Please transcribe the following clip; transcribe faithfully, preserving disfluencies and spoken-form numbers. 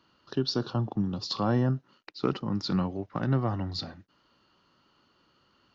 Krebserkrankungen in Australien sollte uns in Europa eine Warnung sein.